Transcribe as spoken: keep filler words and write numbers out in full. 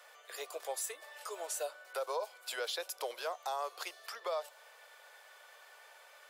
Récompensé? Comment ça? D'abord, tu achètes ton bien à un prix plus bas.